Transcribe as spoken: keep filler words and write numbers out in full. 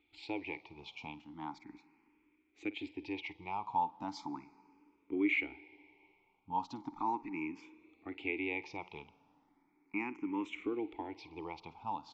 subject to this change of masters, such as the district now called Thessaly, Boeotia, most of the Peloponnese, Arcadia excepted, and the most fertile parts of the rest of Hellas.